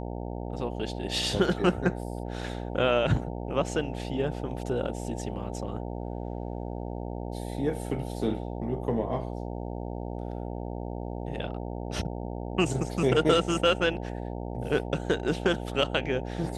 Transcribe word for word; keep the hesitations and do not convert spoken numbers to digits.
Das ist auch richtig. Okay. äh, was sind vier Fünftel als Dezimalzahl? vier Fünftel, null Komma acht. Ja. Was ist das denn? Das ist eine Frage.